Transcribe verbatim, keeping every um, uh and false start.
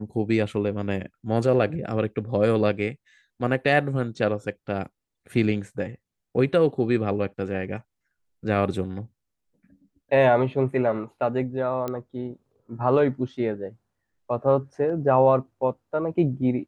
খুবই আসলে মানে মজা লাগে, আবার একটু ভয়ও লাগে, মানে একটা অ্যাডভেঞ্চারাস একটা ফিলিংস দেয়। ওইটাও খুবই ভালো একটা জায়গা যাওয়ার জন্য। হ্যাঁ, আমি শুনছিলাম সাজেক যাওয়া নাকি ভালোই পুষিয়ে যায়। কথা হচ্ছে যাওয়ার পথটা নাকি গিরি